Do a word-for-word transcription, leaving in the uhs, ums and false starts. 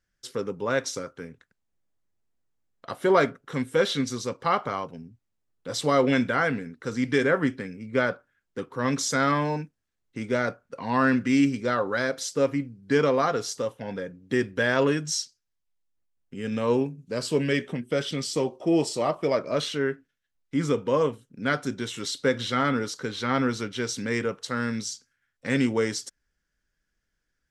for the blacks, I think. I feel like Confessions is a pop album. That's why it went diamond, because he did everything. He got the crunk sound, he got R and B, he got rap stuff. He did a lot of stuff on that, did ballads. You know, that's what made Confessions so cool. So I feel like Usher, he's above, not to disrespect genres, because genres are just made up terms anyways